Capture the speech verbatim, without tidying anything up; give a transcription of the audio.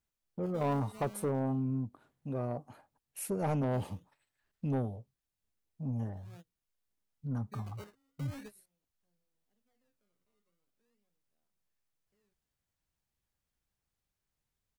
それは発音が、す、あの、もう、ね、なんか、うん、